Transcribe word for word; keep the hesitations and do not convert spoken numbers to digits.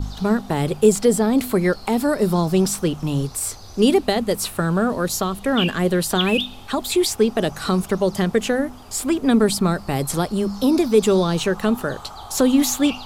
Smart Bed is designed for your ever-evolving sleep needs. Need a bed that's firmer or softer on either side? Helps you sleep at a comfortable temperature? Sleep Number Smart Beds let you individualize your comfort, so you sleep